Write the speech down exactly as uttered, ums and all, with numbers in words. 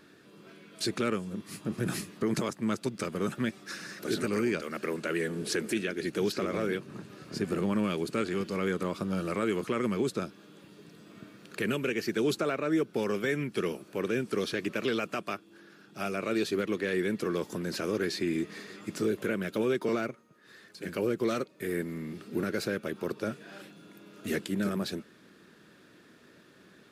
Sí, claro. Bueno, pregunta más tonta, perdóname. Pues que te lo pregunta, diga. Una pregunta bien sencilla, que si te gusta sí, la radio. Sí, pero ¿cómo no me va a gustar? Si llevo toda la vida trabajando en la radio. Pues claro que me gusta. Que no, hombre, que si te gusta la radio por dentro, por dentro, o sea, quitarle la tapa a la radio y ver lo que hay dentro, los condensadores y, y todo. Espera, me acabo de colar, sí. me acabo de colar en una casa de Paiporta y aquí nada más en...